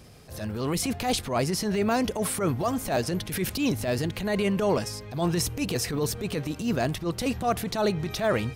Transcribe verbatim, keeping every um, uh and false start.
Then will receive cash prizes in the amount of from one thousand to fifteen thousand Canadian dollars. Among the speakers who will speak at the event will take part Vitalik Buterin,